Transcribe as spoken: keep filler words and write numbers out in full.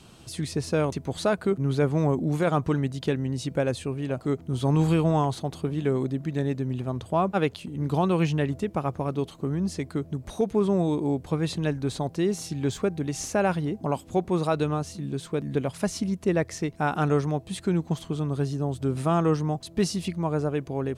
successeurs. C'est pour ça que nous avons ouvert un pôle médical municipal à Surville, que nous en ouvrirons un en centre-ville au début de l'année deux mille vingt-trois, avec une grande originalité par rapport à d'autres communes, c'est que nous proposons aux, aux professionnels de santé, s'ils le souhaitent, de les salarier. On leur proposera demain, s'ils le souhaitent, de leur faciliter l'accès à un logement, puisque nous construisons une résidence de vingt logements spécifiquement réservés pour les